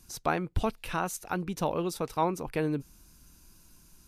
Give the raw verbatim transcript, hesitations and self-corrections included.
beim Podcast-Anbieter eures Vertrauens auch gerne eine